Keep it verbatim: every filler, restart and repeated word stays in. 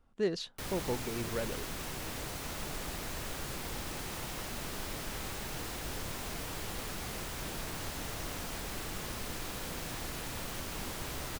this Popo gave readily.